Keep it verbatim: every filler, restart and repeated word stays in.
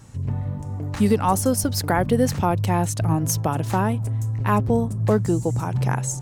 You can also subscribe to this podcast on Spotify, Apple, or Google Podcasts.